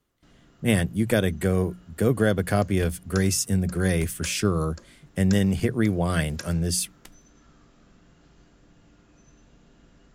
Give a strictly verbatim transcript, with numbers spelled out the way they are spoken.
Man, you got to go go grab a copy of Grace in the Gray for sure, and then hit rewind on this